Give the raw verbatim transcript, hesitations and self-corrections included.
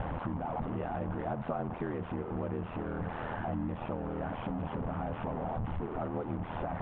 Yeah, I agree. I'm, so I'm curious, what is your initial reaction just at the highest level on what you expect?